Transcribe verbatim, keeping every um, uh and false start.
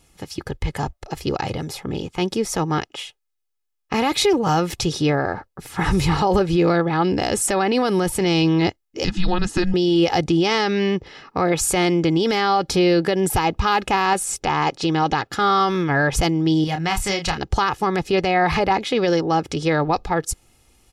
if you could pick up a few items for me. Thank you so much. I'd actually love to hear from all of you around this. So anyone listening, if you want to send me a D M or send an email to goodinsidepodcast at gmail dot com or send me a message on the platform if you're there, I'd actually really love to hear what parts